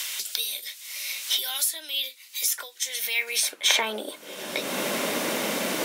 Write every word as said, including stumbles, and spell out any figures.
is big. He also made his sculptures very shiny.